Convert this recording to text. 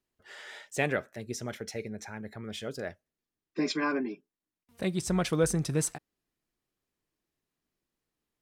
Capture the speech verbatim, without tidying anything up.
Sandro, thank you so much for taking the time to come on the show today. Thanks for having me. Thank you so much for listening to this